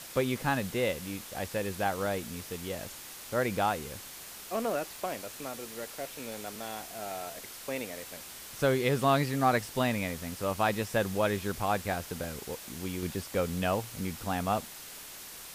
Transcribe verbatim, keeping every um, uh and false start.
But you kind of did. You, I said, is that right? And you said yes. I already got you. Oh, no, that's fine. That's not a direct question, and I'm not uh, explaining anything. So as long as you're not explaining anything. So if I just said, what is your podcast about? Well, you would just go no, and you'd clam up?